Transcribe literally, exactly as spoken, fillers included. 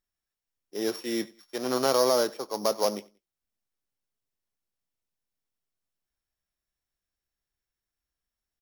Ellos sí tienen una rola, de hecho, con Bad Bunny.